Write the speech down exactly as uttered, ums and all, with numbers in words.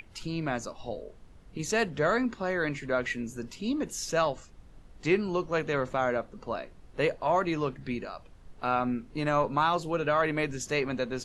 team as a whole. He said during player introductions, the team itself didn't look like they were fired up to play. They already looked beat up. Um, you know, Miles Wood had already made the statement that this